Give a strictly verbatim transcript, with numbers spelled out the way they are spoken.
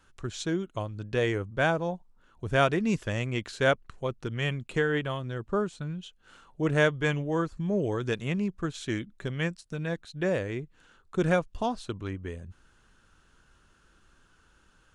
pursuit on the day of battle, without anything except what the men carried on their persons, would have been worth more than any pursuit commenced the next day could have possibly been.